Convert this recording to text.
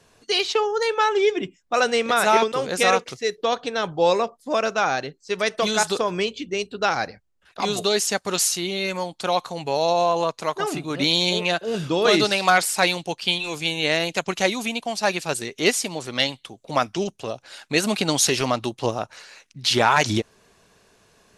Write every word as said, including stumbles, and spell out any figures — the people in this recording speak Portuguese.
deixa o Neymar livre. Fala, Neymar, exato, eu não exato. quero que você toque na bola fora da área. Você vai tocar do... somente dentro da área. Acabou. E os dois se aproximam, trocam bola, trocam não, figurinha. Um, um, um, dois. Quando o Neymar sai um pouquinho, o Vini entra, porque aí o Vini consegue fazer esse movimento com uma dupla, mesmo que não seja uma dupla diária,